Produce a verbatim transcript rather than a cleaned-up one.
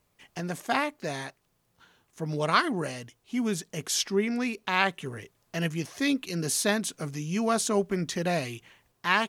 And the fact that, from what I read, he was extremely accurate. And if you think in the sense of the U S Open today, accurate